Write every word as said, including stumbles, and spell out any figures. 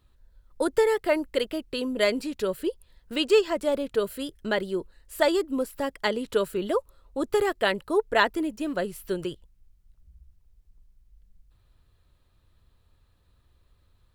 Uttarakhand cricket team Ranji trophy, Vijay Hazare trophy మరియు సయ్యద్ ముస్తాక్ అలీ ట్రోఫీల్లో ఉత్తరాఖండ్కు ప్రాతినిధ్యం వహిస్తుంది.